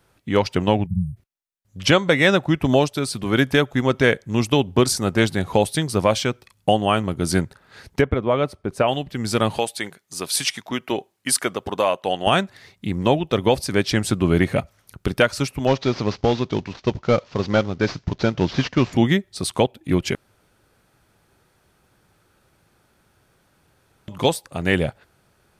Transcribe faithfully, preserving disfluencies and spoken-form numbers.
и още много. JumpBG, на които можете да се доверите, ако имате нужда от бърз и надежден хостинг за вашият онлайн магазин. Те предлагат специално оптимизиран хостинг за всички, които искат да продават онлайн и много търговци вече им се довериха. При тях също можете да се възползвате от отстъпка в размер на десет процента от всички услуги с код Илчев. Гост Анелия.